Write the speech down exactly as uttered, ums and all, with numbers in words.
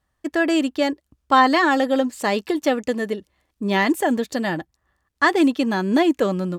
ത്തോടെ ഇരിക്കാൻ പല ആളുകളും സൈക്കിൾ ചവിട്ടുന്നതിൽ ഞാൻ സന്തുഷ്ടനാണ്. അതെനിക്ക് നന്നായി തോന്നുന്നു.